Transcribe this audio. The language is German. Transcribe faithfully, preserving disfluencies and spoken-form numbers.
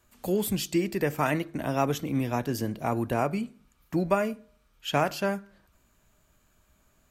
Großen Städte der Vereinigten Arabischen Emirate sind Abu Dhabi, Dubai, Schardscha